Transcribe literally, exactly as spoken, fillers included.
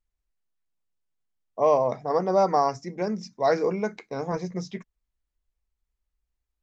اه، آه، احنا عملنا بقى مع ستيف براندز، وعايز اقول لك يعني احنا اسسنا ستريك